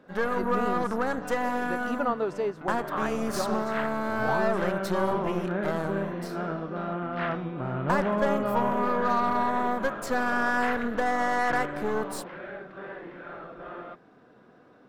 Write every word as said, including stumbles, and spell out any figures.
The world went down. That even on those days when I'd I be smiling till the end. I thank for all the time that I could spend.